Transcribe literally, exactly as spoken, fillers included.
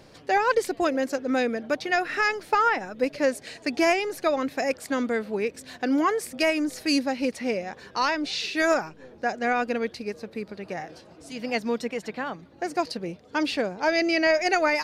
There are disappointments at the moment, but, you know, hang fire, because the games go on for X number of weeks, and once games fever hit here, I'm sure that there are going to be tickets for people to get. So you think there's more tickets to come? There's got to be, I'm sure. I mean, you know, in a way,